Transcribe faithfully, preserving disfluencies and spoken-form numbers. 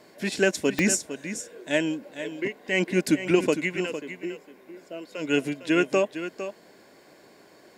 speechless for this, for this, and and big thank you to Glo for giving us a Samsung refrigerator.